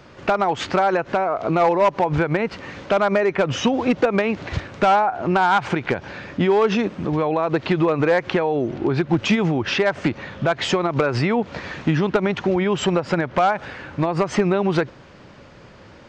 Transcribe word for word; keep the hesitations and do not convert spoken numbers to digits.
está na Austrália, está na Europa, obviamente, está na América do Sul e também está na África. E hoje, ao lado aqui do André, que é o executivo-chefe da Acciona Brasil, e juntamente com o Wilson da Sanepar, nós assinamos aqui